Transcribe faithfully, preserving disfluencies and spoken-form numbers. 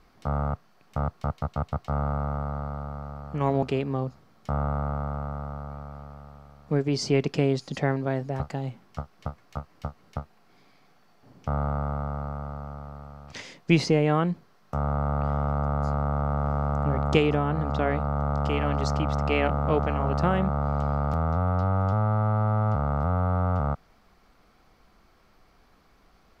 Normal gate mode. Where V C A decay is determined by that guy. V C A on. Or gate on, I'm sorry. Gate on just keeps the gate open all the time.